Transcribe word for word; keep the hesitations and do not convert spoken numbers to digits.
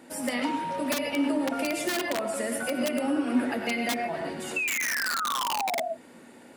them to get into vocational courses if they don't want to attend that college.